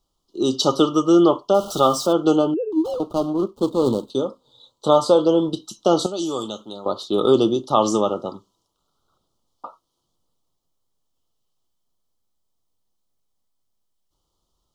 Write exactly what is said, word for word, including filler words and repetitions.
e, çatırdadığı nokta transfer dönemlerinde Okan Buruk kötü oynatıyor. Transfer dönemi bittikten sonra iyi oynatmaya başlıyor. Öyle bir tarzı var adam.